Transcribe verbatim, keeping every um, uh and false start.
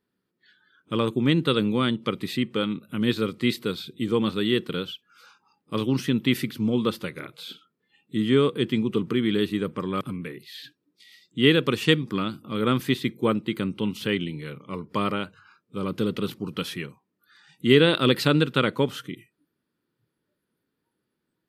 A la documenta d'enguany participen, a més d'artistes i d'homes de lletres, alguns científics molt destacats, i jo he tingut el privilegi de parlar amb ells. I era, per exemple, el gran físic quàntic Anton Zeilinger, el pare de la teletransportació. I era Alexander Tarakovsky.